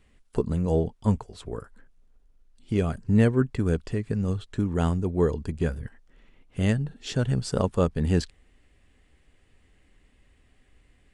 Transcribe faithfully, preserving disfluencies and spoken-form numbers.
footling old uncle's work. He ought never to have taken those two round the world together, and shut himself up in his